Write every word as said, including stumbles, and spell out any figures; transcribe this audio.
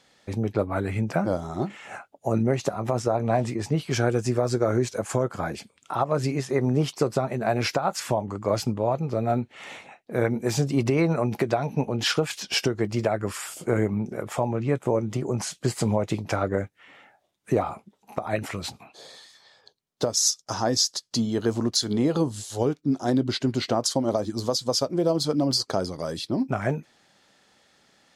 Ich bin mittlerweile hinter. Ja. Und möchte einfach sagen, nein, sie ist nicht gescheitert, sie war sogar höchst erfolgreich. Aber sie ist eben nicht sozusagen in eine Staatsform gegossen worden, sondern ähm, es sind Ideen und Gedanken und Schriftstücke, die da ähm, formuliert wurden, die uns bis zum heutigen Tage ja beeinflussen. Das heißt, die Revolutionäre wollten eine bestimmte Staatsform erreichen. Also was, was hatten wir damals? Wir hatten damals das Kaiserreich, ne? Nein.